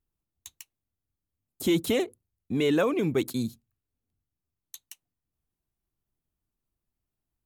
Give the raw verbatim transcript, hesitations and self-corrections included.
Keke mai launin baƙi.